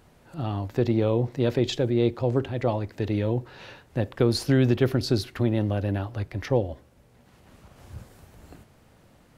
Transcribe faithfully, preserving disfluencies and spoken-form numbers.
uh, video, the F H W A culvert hydraulic video that goes through the differences between inlet and outlet control.